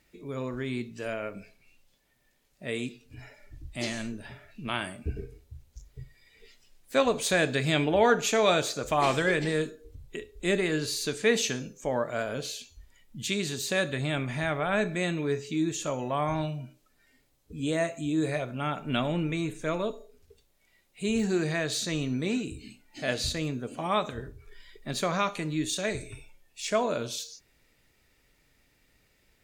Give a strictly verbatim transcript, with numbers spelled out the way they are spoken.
We'll read uh, eight and nine. Philip said to him, Lord, show us the Father, and it, it is sufficient for us. Jesus said to him, have I been with you so long, yet you have not known me, Philip? He who has seen me has seen the Father. And so how can you say, show us